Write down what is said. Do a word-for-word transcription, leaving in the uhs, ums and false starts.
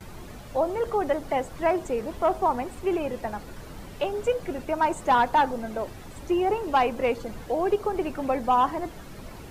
ഒന്നിൽ കൂടുതൽ test drive ചെയ്ത് പെർഫോമൻസ് വിലയിരുത്തണം. എൻജിൻ കൃത്യമായി സ്റ്റാർട്ട് ആകുന്നുണ്ടോ, സ്റ്റിയറിംഗ് വൈബ്രേഷൻ, ഓടിക്കൊണ്ടിരിക്കുമ്പോൾ വാഹന